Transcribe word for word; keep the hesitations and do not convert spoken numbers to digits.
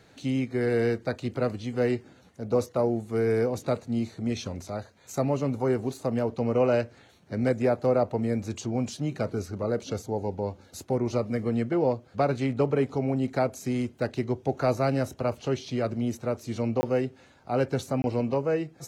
takiej prawdziwej dostał w ostatnich miesiącach. Samorząd województwa miał tą rolę mediatora pomiędzy, czy łącznika, to jest chyba lepsze słowo, bo sporu żadnego nie było, bardziej dobrej komunikacji, takiego pokazania sprawczości administracji rządowej, ale też samorządowej.